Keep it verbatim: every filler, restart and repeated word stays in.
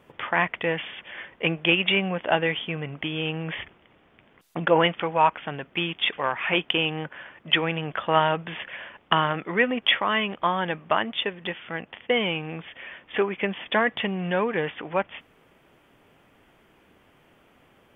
practice engaging with other human beings, going for walks on the beach or hiking, joining clubs, um, really trying on a bunch of different things so we can start to notice what's